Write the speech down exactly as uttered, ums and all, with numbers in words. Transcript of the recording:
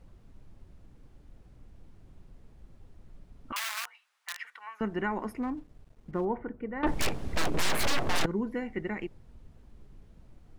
انا شفت منظر دراعه اصلا ضوافر كده مغروزه في دراع ايده.